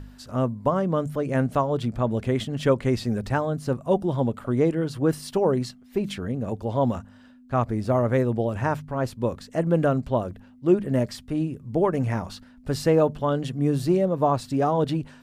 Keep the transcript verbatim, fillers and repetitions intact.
a bi-monthly anthology publication showcasing the talents of Oklahoma creators with stories featuring Oklahoma. Copies are available at Half Price Books, Edmond Unplugged, Loot and X P, Boarding House, Paseo Plunge, Museum of Osteology,